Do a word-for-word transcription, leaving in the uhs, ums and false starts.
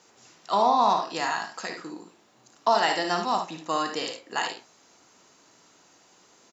oh ya quite cool oh like the number of people that like